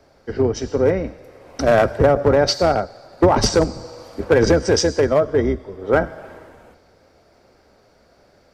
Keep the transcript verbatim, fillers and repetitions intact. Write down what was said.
Peugeot Citroën, é, até por esta doação de trezentos e sessenta e nove veículos, né?